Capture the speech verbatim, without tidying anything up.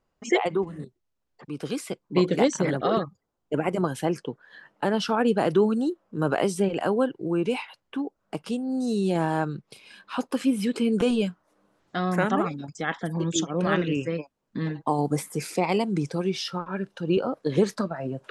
بقى دهني بيتغسل ب- لا ما بيتغسل انا بقول لك، اه. ده بعد ما غسلته انا شعري بقى دهني، ما بقاش زي الاول، وريحته اكني آم، حاطه فيه زيوت هنديه. اه ما فاهمه؟ طبعا، ما انت عارفه بس الهنود شعرهم عامل بيطري. ازاي. امم. اه بس فعلا بيطري الشعر بطريقه غير طبيعيه،